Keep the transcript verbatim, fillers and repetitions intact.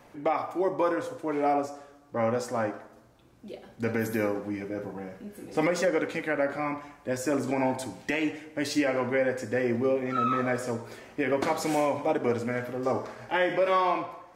Buy four butters for forty dollars. Bro, that's like yeah. the best deal we have ever ran. So make sure y'all go to king care dot com. That sale is going on today. Make sure y'all go grab that today. It will end at midnight. So yeah, go cop some uh, body butters, man, for the low. Hey, but um,